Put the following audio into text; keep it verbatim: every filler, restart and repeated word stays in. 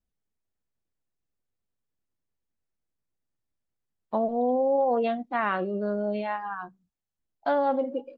โอ้ยังสาวอยู่เลยอ่ะเออเป็นพี่